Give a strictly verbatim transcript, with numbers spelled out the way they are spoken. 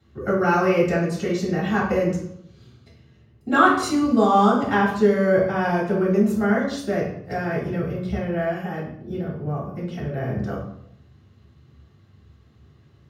a rally, a demonstration that happened not too long after uh, the Women's March that, uh, you know, in Canada had, you know, well, in Canada until